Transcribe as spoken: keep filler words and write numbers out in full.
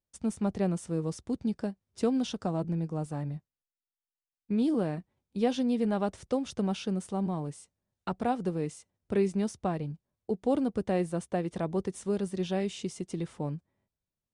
смотря на своего спутника темно-шоколадными глазами. «Милая, я же не виноват в том, что машина сломалась», оправдываясь, произнес парень, упорно пытаясь заставить работать свой разряжающийся телефон.